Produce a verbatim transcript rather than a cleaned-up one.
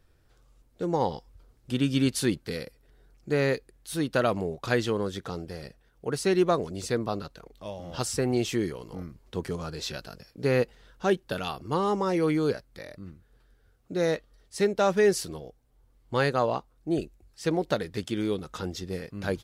でまあギリギリ着いて、で着いたらもう会場の時間で、俺整理番号にせんばんだったの、はっせんにん収容の東京ガーデンシアターで、うん、で入ったらまあまあ余裕やって、うん、でセンターフェンスの前側に背もたれできるような感じで、うん、体